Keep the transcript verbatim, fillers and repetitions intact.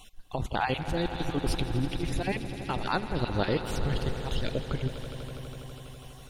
Auf der einen Seite soll es gemütlich sein, aber andererseits möchte der Kaffee auch genügend